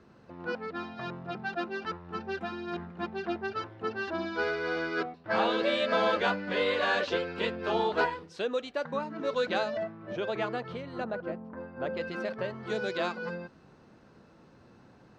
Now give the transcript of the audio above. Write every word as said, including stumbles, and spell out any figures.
Harry, mon gars pélagique est ton verre. Ce maudit tas de bois me regarde. Je regarde inquiet la maquette. Maquette est certaine, Dieu me garde.